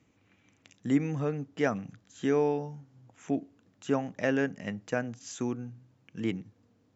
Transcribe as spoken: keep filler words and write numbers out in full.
Lim Hng Kiang, Choe Fook Cheong Alan and Chan Sow Lin